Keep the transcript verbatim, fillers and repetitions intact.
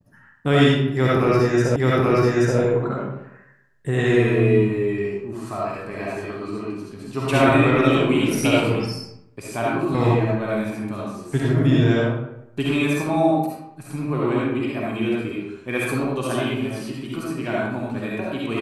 No, y, y otro así de esa, y otro así de esa época. Eh, Eh, uf, a ver, pegarse de los Doritos. Yo yo no me creo acuerdo que de Star Whisky. Wars. Star Wars no llegué a No, jugar en ese entonces. tengo ni idea. Pikmin es como, es como un juego de Wii que era muy divertido. Eres como dos alienígenas chiquiticos que llegaban como a un planeta y podías